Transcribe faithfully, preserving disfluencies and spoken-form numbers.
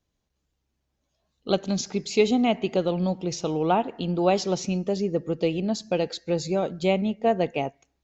La transcripció genètica del nucli cel·lular indueix la síntesi de proteïnes per expressió gènica d'aquest.